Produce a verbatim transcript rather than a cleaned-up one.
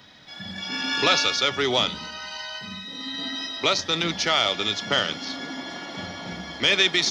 Bless us, every one. Bless the new child and its parents. May they be